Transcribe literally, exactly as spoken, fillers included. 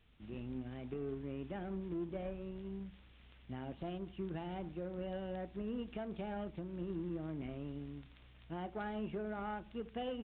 Ding I do re dum de day. Now since you had your will, let me come tell to me your name. Likewise your occupation.